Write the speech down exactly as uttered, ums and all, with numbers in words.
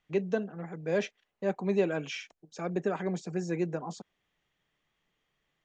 جدا انا ما بحبهاش، هي كوميديا القلش، ساعات بتبقى حاجه مستفزه جدا اصلا.